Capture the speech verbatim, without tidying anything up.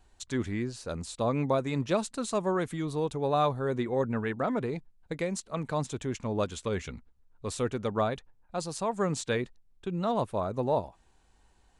duties and stung by the injustice of a refusal to allow her the ordinary remedy against unconstitutional legislation, asserted the right, as a sovereign state, to nullify the law.